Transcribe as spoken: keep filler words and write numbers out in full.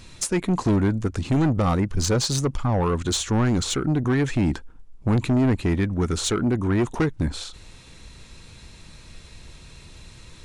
They concluded that the human body possesses the power of destroying a certain degree of heat when communicated with a certain degree of quickness.